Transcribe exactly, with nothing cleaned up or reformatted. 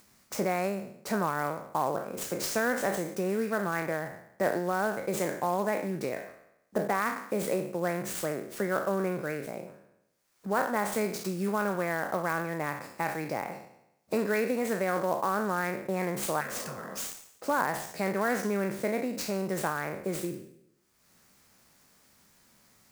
Today, tomorrow, always. It serves as a daily reminder that love is in all that you do. The back is a blank slate for your own engraving. What message do you want to wear around your neck every day? Engraving is available online and in select stores. Plus, Pandora's new Infinity Chain design is the